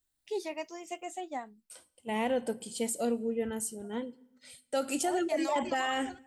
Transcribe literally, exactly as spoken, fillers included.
Quilla, que tú dices que se llama. Claro, Toquicha es orgullo nacional. Toquicha Oye, debería no, no, estar